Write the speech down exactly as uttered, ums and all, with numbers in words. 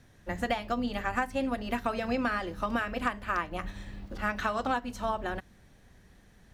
นักแสดงก็มีนะคะถ้าเช่นวันนี้ถ้าเขายังไม่มาหรือเขามาไม่ทันถ่ายเนี่ยทางเขาก็ต้องรับผิดชอบแล้วนะ